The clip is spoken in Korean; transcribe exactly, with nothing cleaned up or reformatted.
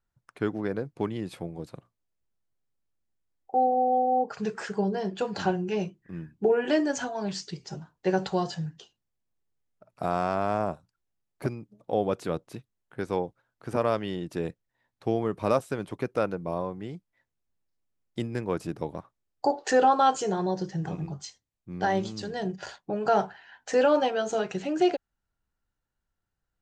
결국에는 본인이 좋은 거잖아. 어, 근데 그거는 좀 음, 다른 게 음. 몰래는 상황일 수도 있잖아. 내가 도와줄게. 아, 근, 어, 맞지, 맞지. 그래서 그 사람이 이제 도움을 받았으면 좋겠다는 마음이 있는 거지, 너가. 꼭 드러나진 않아도 된다는 음, 거지. 나의 음, 기준은 뭔가 드러내면서 이렇게 생색을